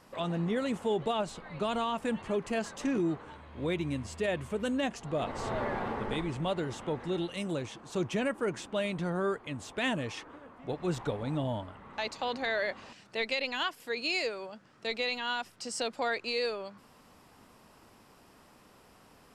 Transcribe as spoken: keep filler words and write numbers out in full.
on the nearly full bus got off in protest too, waiting instead for the next bus. The baby's mother spoke little English, so Jennifer explained to her in Spanish what was going on. I told her, they're getting off for you. They're getting off to support you.